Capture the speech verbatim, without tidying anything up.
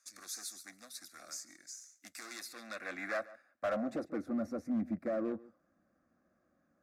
sí. procesos de hipnosis, ¿verdad? Así es. Y que hoy es toda una realidad. Para muchas personas ha significado